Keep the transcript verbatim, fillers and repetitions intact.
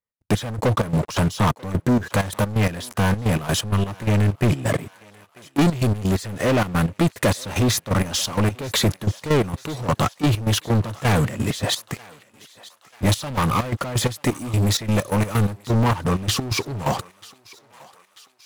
Sen kokemuksen saattoi pyyhkäistä mielestään nielaisemalla pienen pilleri. Inhimillisen elämän pitkässä historiassa oli keksitty keino tuhota ihmiskunta täydellisesti. Ja samanaikaisesti ihmisille oli annettu mahdollisuus unohtaa.